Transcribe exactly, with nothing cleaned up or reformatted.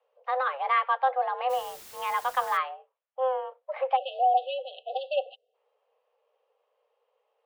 สักหน่อยก็ได้เพราะต้นทุนเราไม่มียังไงเราก็กำไรอืมจะเก็บเงินให้ไหนก็ได้